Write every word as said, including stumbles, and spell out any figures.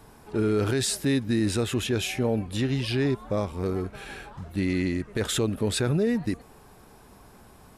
Euh, rester des associations dirigées par euh, des personnes concernées, des